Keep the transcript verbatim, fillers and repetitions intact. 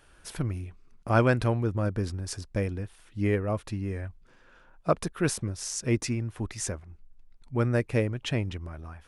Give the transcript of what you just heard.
As for me, I went on with my business as bailiff year after year, up to Christmas eighteen forty-seven, when there came a change in my life.